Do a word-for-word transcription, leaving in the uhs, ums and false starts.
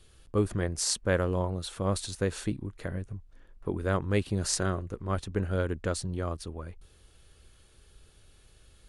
Both men sped along as fast as their feet would carry them, but without making a sound that might have been heard a dozen yards away.